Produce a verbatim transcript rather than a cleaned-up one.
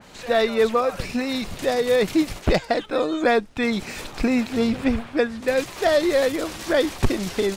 Stay what? Please, Saya, he's dead already. Please leave him alone. Saya, you're raping him.